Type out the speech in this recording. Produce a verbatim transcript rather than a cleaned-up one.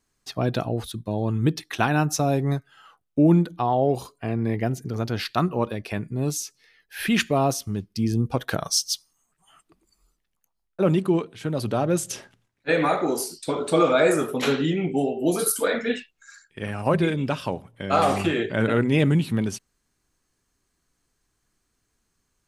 Reichweite aufzubauen mit Kleinanzeigen und auch eine ganz interessante Standorterkenntnis. Viel Spaß mit diesem Podcast. Hallo Nico, schön, dass du da bist. Hey Markus, to- tolle Reise von Berlin. Wo, wo sitzt du eigentlich? Ja, heute in Dachau. Ah, okay. Äh, Nähe München mindestens.